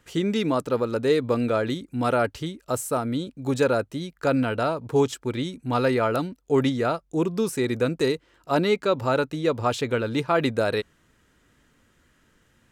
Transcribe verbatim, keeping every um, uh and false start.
ಹಿಂದಿ ಮಾತ್ರವಲ್ಲದೆ ಬಂಗಾಳಿ, ಮರಾಠಿ, ಅಸ್ಸಾಮಿ, ಗುಜರಾತಿ, ಕನ್ನಡ, ಭೋಜ್ಪುರಿ, ಮಲಯಾಳಂ, ಒಡಿಯಾ, ಉರ್ದು ಸೇರಿದಂತೆ ಅನೇಕ ಭಾರತೀಯ ಭಾಷೆಗಳಲ್ಲಿ ಹಾಡಿದ್ದಾರೆ.